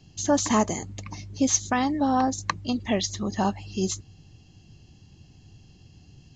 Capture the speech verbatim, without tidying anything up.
so saddened. His friend was in pursuit of his